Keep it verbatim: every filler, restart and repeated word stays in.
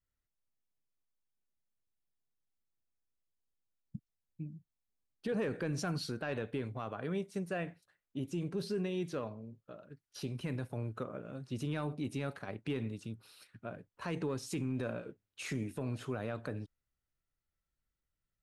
嗯。就它有跟上时代的变化吧，因为现在已经不是那一种呃晴天的风格了，已经要已经要改变，已经呃太多新的曲风出来要跟